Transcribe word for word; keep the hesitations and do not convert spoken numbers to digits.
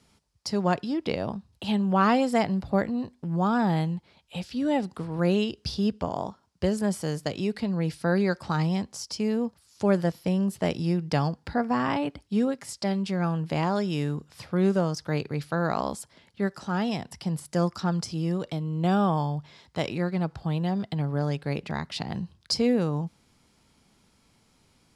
to what you do. And why is that important? One, if you have great people, businesses that you can refer your clients to for the things that you don't provide, you extend your own value through those great referrals. Your clients can still come to you and know that you're going to point them in a really great direction. Two,